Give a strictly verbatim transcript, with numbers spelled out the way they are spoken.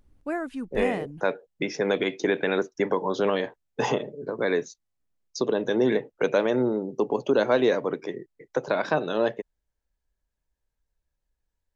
Where have you Eh, been? está diciendo que quiere tener tiempo con su novia, lo cual es súper entendible, pero también tu postura es válida porque estás trabajando, ¿no? Es que